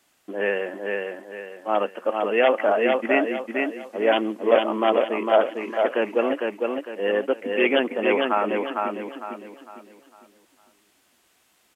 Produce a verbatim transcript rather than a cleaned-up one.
maaragtay qaadayaalka ay jireen ayaan ayaan maaragtay maaragtay ka qayb galnay qayb galnay dadka deegaankana waxaan waxaan